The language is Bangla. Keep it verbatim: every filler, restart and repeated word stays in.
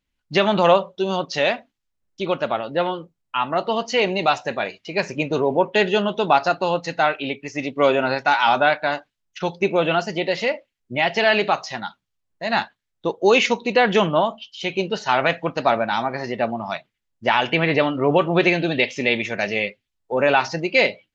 যেমন ধরো তুমি হচ্ছে কি করতে পারো, যেমন আমরা তো হচ্ছে এমনি বাঁচতে পারি, ঠিক আছে, কিন্তু রোবটের জন্য তো বাঁচা তো হচ্ছে তার ইলেকট্রিসিটি প্রয়োজন আছে, তার আলাদা একটা শক্তি প্রয়োজন আছে যেটা সে ন্যাচারালি পাচ্ছে না, তাই না? তো ওই শক্তিটার জন্য সে কিন্তু সার্ভাইভ করতে পারবে না, আমার কাছে যেটা মনে হয়। যে আলটিমেটলি যেমন রোবট মুভিতে কিন্তু তুমি দেখছিলে এই বিষয়টা, যে ওরে লাস্টের দিকে